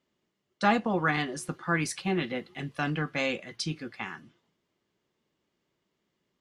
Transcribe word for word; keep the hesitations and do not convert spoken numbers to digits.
Dybul ran as the party's candidate in Thunder Bay-Atikokan.